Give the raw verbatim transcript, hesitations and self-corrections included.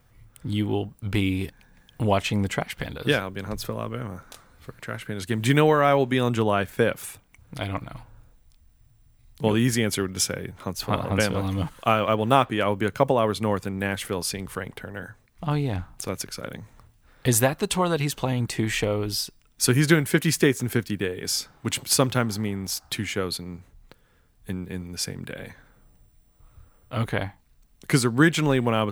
You will be watching the Trash Pandas. Yeah, I'll be in Huntsville, Alabama for a Trash Pandas game. Do you know where I will be on July fifth? I don't know. Well, the easy answer would be to say Huntsville, uh, Alabama. Huntsville, I, I will not be. I will be a couple hours north in Nashville seeing Frank Turner. Oh, yeah. So that's exciting. Is that the tour that he's playing two shows? So he's doing fifty states in fifty days, which sometimes means two shows in in, in the same day. Okay. Because originally when I was